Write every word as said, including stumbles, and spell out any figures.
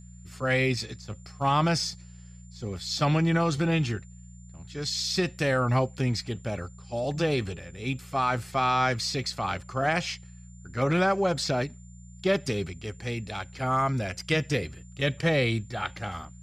phrase. It's a promise. So if someone you know has been injured, don't just sit there and hope things get better. Call David at eight five five, six five, crash or go to that website, get david get paid dot com. That's get david get paid dot com.